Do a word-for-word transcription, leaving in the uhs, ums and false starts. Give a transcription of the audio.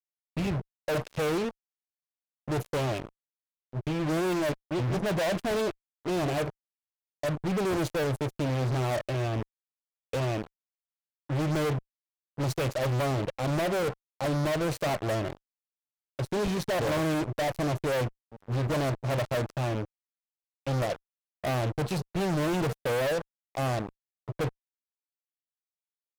be okay with failing. Be willing, like, with my dog training, man, I've, I've, we've been doing this for over fifteen years now, and, and we've made mistakes. I've learned. I never, I never stop learning. As soon as you stop yeah. learning, that's when I feel like you're gonna have a hard time in life. Um, but just being willing to fail, um, but